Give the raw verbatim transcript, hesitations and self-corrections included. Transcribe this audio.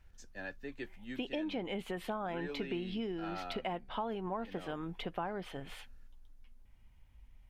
And I think if you the engine is designed really, to be used um, to add polymorphism you know, to viruses.